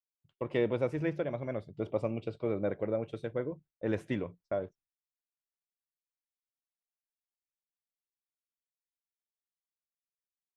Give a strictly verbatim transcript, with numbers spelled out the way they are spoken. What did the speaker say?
Porque pues así es la historia más o menos. Entonces pasan muchas cosas. Me recuerda mucho ese juego, el estilo, ¿sabes?